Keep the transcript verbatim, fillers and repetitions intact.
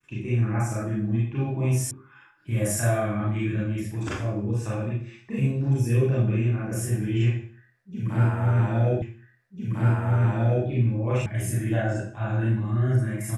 que tem lá, sabe, muito conhecido, que essa amiga da minha esposa falou, sabe? Tem um museu também lá da cerveja de Brahma, Ah, de Brahma, ah, que mostra as cervejas alemãs, né, que são